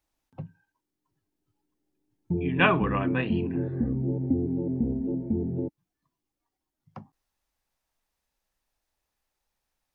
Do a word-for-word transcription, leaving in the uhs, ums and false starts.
You know what I mean.